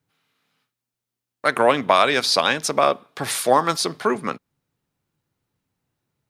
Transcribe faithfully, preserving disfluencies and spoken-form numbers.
A growing body of science about performance improvement.